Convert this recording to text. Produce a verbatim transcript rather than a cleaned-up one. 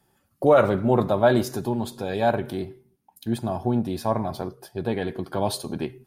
Koer võib murda väliste tunnuste järgi üsna hundi sarnaselt ja tegelikult ka vastupidi.